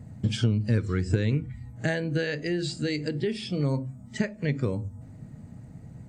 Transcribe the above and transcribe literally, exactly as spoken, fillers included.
mention everything, and there is the additional technical